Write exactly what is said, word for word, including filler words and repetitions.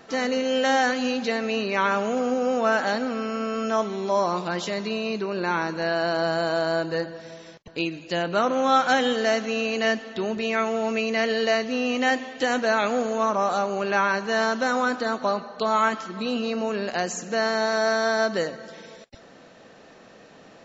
لله جميعا وأن الله شديد العذاب إذ تبرأ الذين اتبعوا من الذين اتبعوا ورأوا العذاب وتقطعت بهم الأسباب